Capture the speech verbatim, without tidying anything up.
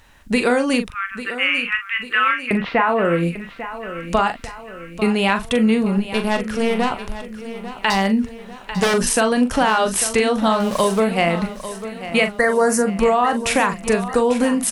The early part of the, the early, the early and showery, and showery, but in the afternoon it had cleared up, and though sullen clouds still hung overhead, yet there was a broad tract of golden